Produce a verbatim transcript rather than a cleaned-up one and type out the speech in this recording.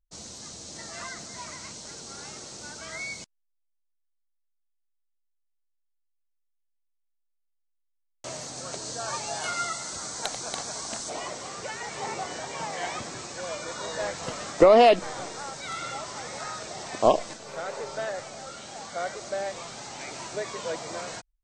Go ahead. Oh. Cock it back. Cock it back. Flick it like you're not.